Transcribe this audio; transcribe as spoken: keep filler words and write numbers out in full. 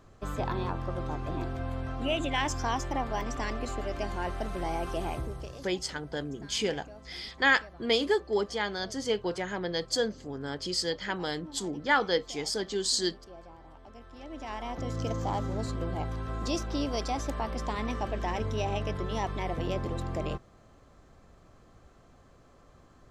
इससे आए आपको बताते हैं। ये इजलास खासकर अफगानिस्तान की सूरत हाल पर बुलाया गया है, क्योंकि 非常的明确了。那每一个国家呢，这些国家他们的政府呢，其实他们主要的角色就是。 जा रहा है तो इसकी रफ्तार बहुत स्लो है, जिसकी वजह से पाकिस्तान ने खबरदार किया है कि दुनिया अपना रवैया दुरुस्त करे।